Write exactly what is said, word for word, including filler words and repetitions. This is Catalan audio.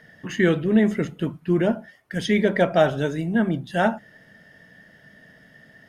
la construcció d'una infraestructura que siga capaç de dinamitzar